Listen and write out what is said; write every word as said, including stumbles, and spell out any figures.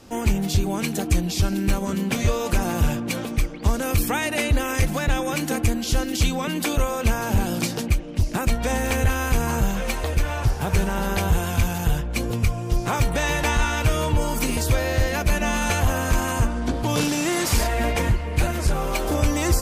Morning she want attention, I want do yoga. On a Friday night when I want attention, she want to roll out. I better, I better, I better don't move this way. I better, police, police.